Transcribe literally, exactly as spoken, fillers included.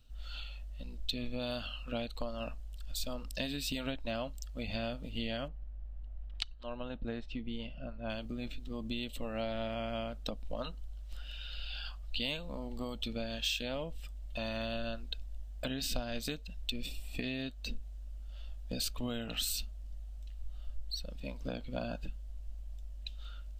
into the right corner. So as you see right now, we have here normally placed U V, and I believe it will be for uh, top one. Okay, we'll go to the shelf and resize it to fit the squares, something like that.